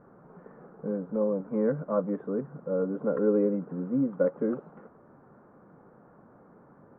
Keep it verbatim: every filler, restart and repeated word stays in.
There's no one here, obviously. Uh, there's not really any disease vectors.